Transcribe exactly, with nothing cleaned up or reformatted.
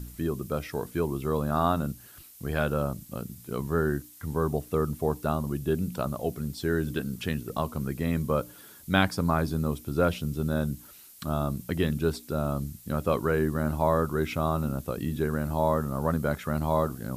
field, the best short field was early on, and we had a, a, a very convertible third and fourth down that we didn't on the opening series. It didn't change the outcome of the game, but maximizing those possessions. And then, um, again, just, um, you know, I thought Ray ran hard, Rayshawn, and I thought E J ran hard, and our running backs ran hard. You know,